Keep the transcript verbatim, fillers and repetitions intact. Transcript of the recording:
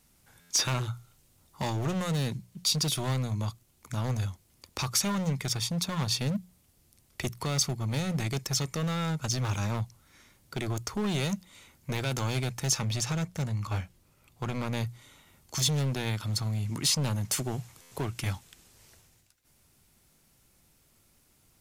자, 어, 오랜만에 진짜 좋아하는 음악 나오네요. 박세원님께서 신청하신 빛과 소금의 내 곁에서 떠나가지 말아요. 그리고 토이의 내가 너의 곁에 잠시 살았다는 걸. 오랜만에 구십 년대 감성이 물씬 나는 두 곡 듣고 올게요.